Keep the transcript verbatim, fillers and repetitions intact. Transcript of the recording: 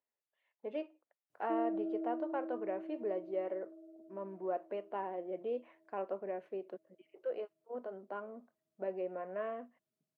Jadi, eee, di kita tuh kartografi belajar membuat peta. Jadi kartografi itu sendiri tuh ilmu tentang bagaimana